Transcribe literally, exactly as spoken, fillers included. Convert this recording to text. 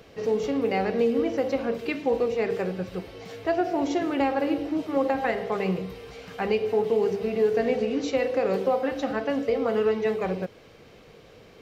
Social मीडियावर नेहमी त्याचे हटके फोटो शेअर करत असतो. त्याचा सोशल मीडियावरही खूप मोठा फॅन फॉलोइंग आहे. अनेक फोटोज, व्हिडिओज आणि रील्स शेअर करत तो आपल्या चाहत्यांचे मनोरंजन करत असतो.